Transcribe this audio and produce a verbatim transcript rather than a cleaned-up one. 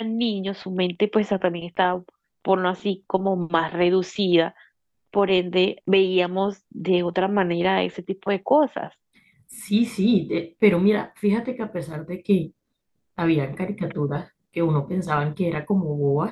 niño, su mente pues también estaba, por no así, como más reducida, por ende veíamos de otra manera ese tipo de cosas. Sí, sí, de- pero mira, fíjate que a pesar de que habían caricaturas que uno pensaban que era como bobas,